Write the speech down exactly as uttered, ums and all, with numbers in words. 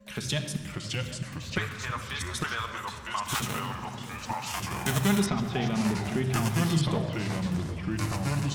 Christiansen. Christiansen. Vi begyndte samtalerne med The Street Council sidste år.